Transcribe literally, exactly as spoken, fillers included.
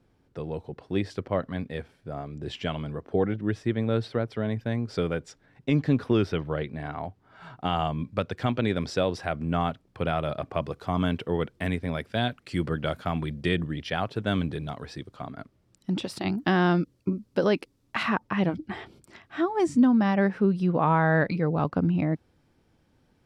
the local police department if um, this gentleman reported receiving those threats or anything. So that's inconclusive right now. Um, but the company themselves have not put out a, a public comment or what, anything like that. Cuberg dot com, we did reach out to them and did not receive a comment. Interesting. Um, but like, how, I don't, how is no matter who you are, you're welcome here?